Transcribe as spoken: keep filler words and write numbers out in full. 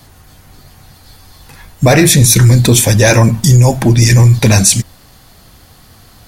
Varios instrumentos fallaron y no pudieron transmitir.